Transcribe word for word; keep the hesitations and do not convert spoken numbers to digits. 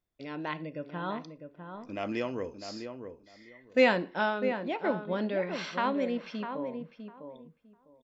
I'm Magna Gopal. And I'm Leon Rose. And I'm Leon Rose. Leon, um, Leon, you ever um, wonder, you ever how, wonder many people, how many people